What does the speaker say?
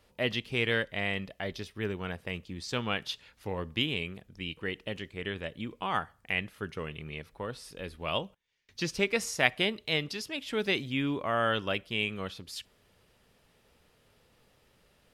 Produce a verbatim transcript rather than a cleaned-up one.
educator, and I just really want to thank you so much for being the great educator that you are, and for joining me, of course, as well. Just take a second and just make sure that you are liking or subscribing